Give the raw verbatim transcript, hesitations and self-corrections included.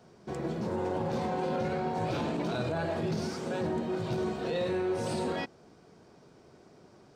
that we spent in